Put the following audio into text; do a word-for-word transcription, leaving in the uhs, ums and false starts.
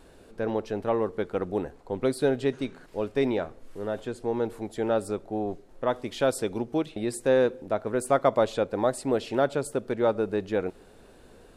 termocentralelor pe cărbune. Complexul energetic Oltenia în acest moment funcționează cu practic șase grupuri. Este, dacă vreți, la capacitate maximă și în această perioadă de ger